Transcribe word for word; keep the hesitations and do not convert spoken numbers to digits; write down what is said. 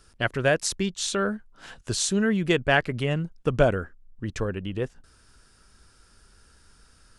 After that speech, sir, the sooner you get back again, the better, retorted Edith.